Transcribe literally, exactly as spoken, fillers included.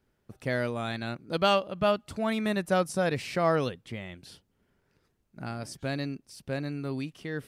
North Carolina, about about twenty minutes outside of Charlotte, James. Uh, spending spending the week here